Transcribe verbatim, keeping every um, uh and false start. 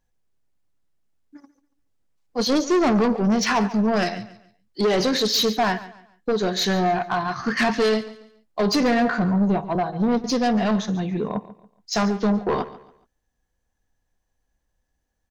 我觉得基本跟国内差不多诶，也就是吃饭或者是啊喝咖啡。哦，这边人可能聊的，因为这边没有什么娱乐，像是中国。